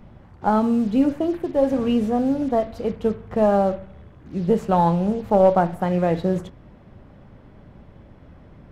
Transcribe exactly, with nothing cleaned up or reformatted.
Um, do you think that there's a reason that it took uh, this long for Pakistani writers to